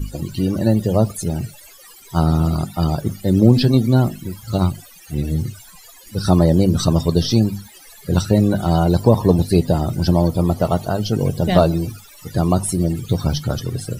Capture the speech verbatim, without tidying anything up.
כי אם אין אינטראקציה, האמון שנבנה נקרא בכמה ימים, בכמה חודשים, ולכן הלקוח לא מוציא את, כמו שאמרנו, את המטרת על שלו, את ה-value, את המקסימום בתוך ההשקעה שלו בסדר.